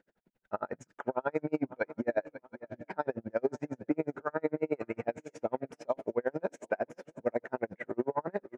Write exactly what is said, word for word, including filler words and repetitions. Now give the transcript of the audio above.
Uh, it's grimy, but yet he kind of knows he's being grimy, and he has some self-awareness. That's what I kind of drew on it.